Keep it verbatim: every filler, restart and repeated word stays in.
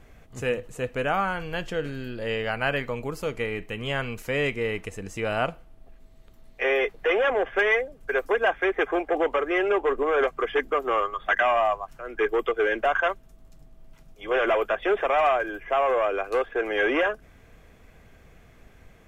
¿Se, se esperaban, Nacho, el, eh, ganar el concurso? ¿Que tenían fe de que, que se les iba a dar? Eh, teníamos fe, pero después la fe se fue un poco perdiendo porque uno de los proyectos no, nos sacaba bastantes votos de ventaja. Y bueno, la votación cerraba el sábado a las doce del mediodía.